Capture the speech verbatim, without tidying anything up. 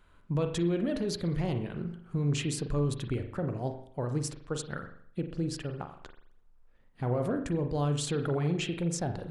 But to admit his companion, whom she supposed to be a criminal, or at least a prisoner, it pleased her not. However, to oblige Sir Gawain she consented,